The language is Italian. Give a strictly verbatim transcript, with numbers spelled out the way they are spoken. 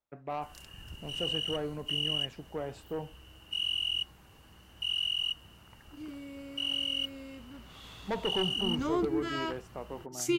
Non so se tu hai un'opinione su questo. E... Molto confuso, non... devo dire, è stato come... Sì,